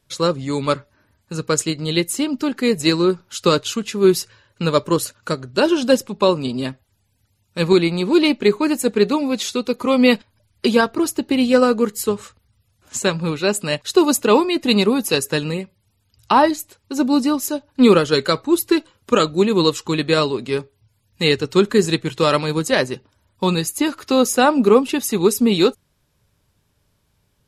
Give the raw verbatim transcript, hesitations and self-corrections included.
Шла в юмор. За последние лет семь только я делаю, что отшучиваюсь на вопрос «когда же ждать пополнения?». Волей-неволей приходится придумывать что-то, кроме «я просто переела огурцов». Самое ужасное, что в остроумии тренируются остальные. Аист заблудился, неурожай капусты, прогуливала в школе биологию. И это только из репертуара моего дяди. Он из тех, кто сам громче всего смеется